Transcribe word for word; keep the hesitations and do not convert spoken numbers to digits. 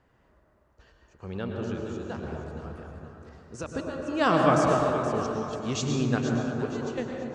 Przypominam to, że Żydami rozmawiamy. Zapytam ja was, jeśli inaczej nie będziecie